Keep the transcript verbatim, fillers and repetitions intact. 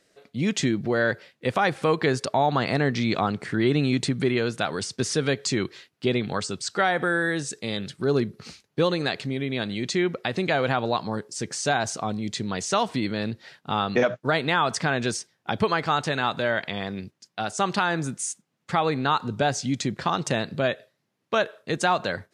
YouTube, where if I focused all my energy on creating YouTube videos that were specific to getting more subscribers and really building that community on YouTube, I think I would have a lot more success on YouTube myself even. Um, yep. Right now, it's kind of just, I put my content out there, and uh, sometimes it's probably not the best YouTube content, but but it's out there.